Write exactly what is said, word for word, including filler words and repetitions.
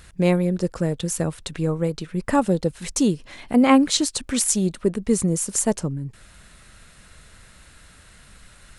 Miriam declared herself to be already recovered of fatigue and anxious to proceed with the business of settlement.